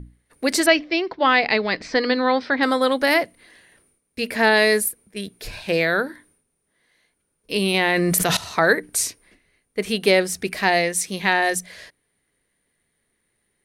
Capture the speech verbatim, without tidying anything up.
which is, I think, why I went cinnamon roll for him a little bit, because the care and the heart that he gives, because he has